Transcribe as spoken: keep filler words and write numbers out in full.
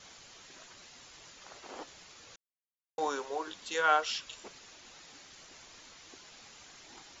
мультяшки